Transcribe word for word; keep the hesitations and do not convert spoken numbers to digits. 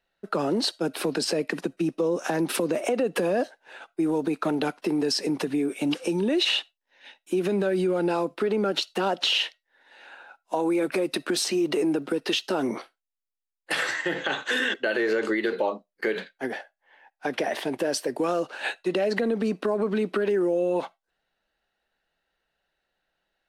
cons, but for the sake of the people and for the editor, we will be conducting this interview in English. Even though you are now pretty much Dutch, are we okay to proceed in the British tongue? That is agreed upon. Good. Okay. Okay, fantastic. Well, today's going to be probably pretty raw.